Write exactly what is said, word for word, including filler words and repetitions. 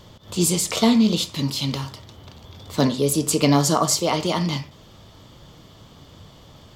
Dieses kleine Lichtpünktchen dort. Von hier sieht sie genauso aus wie all die anderen.